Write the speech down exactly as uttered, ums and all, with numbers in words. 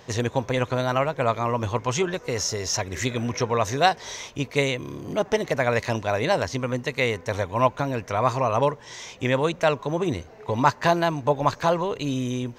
Deseo a mis compañeros que vengan ahora que lo hagan lo mejor posible, que se sacrifiquen mucho por la ciudad y que no esperen que te agradezcan nunca nadie nada, simplemente que te reconozcan el trabajo, la labor, y me voy tal como vine, con más canas, un poco más calvo y